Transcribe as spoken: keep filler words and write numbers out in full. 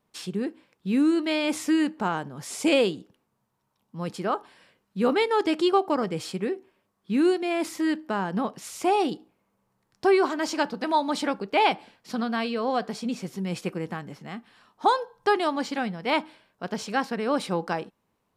知る有名スーパーの誠意。もう一度、嫁の出来心で知る有名スーパーの誠意という話がとても面白くて、その内容を私に説明してくれたんですね。本当に面白いので、私がそれを紹介